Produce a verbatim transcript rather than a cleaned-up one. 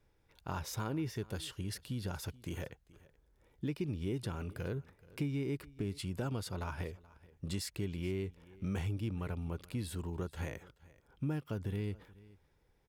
آسانی سے تشخیص کی جا سکتی ہے، لیکن یہ جان کر کہ یہ ایک پیچیدہ مسئلہ ہے جس کے لیے مہنگی مرمت کی ضرورت ہے، میں قدرے